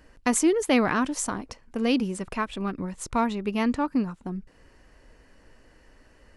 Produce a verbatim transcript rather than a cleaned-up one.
As soon as they were out of sight, the ladies of Captain Wentworth's party began talking of them.